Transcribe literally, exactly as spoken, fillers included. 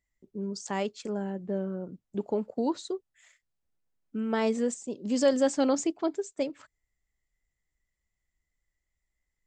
no site lá da, do concurso, mas assim, visualização eu não sei quantas tem.